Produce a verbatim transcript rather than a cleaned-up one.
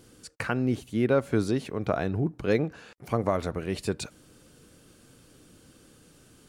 Das kann nicht jeder für sich unter einen Hut bringen. Frank-Walter berichtet.